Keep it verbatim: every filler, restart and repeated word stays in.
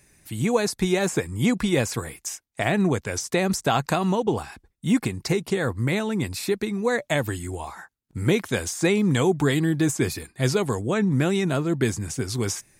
for U S P S and U P S rates. And with the Stamps dot com mobile app, you can take care of mailing and shipping wherever you are. Make the same no-brainer decision as over one million other businesses with